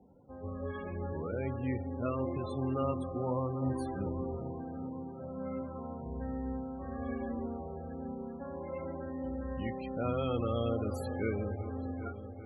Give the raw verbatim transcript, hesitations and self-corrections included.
where you help is not wanted. You cannot escape.